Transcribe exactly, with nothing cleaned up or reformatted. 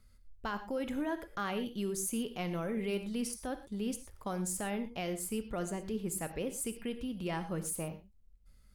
পাকৈঢোৰাক I U C এনৰ red লিষ্টত list concerned এলচি প্ৰজাতি হিচাপে স্বীকৃতি দিয়া হৈছে।